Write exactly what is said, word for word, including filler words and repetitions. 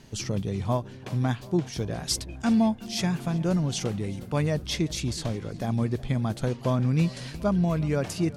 استرالیایی ها محبوب شده است. اما شهروندان استرالیایی باید چه چیزهایی را در مورد پیامدهای قانونی و مالیاتی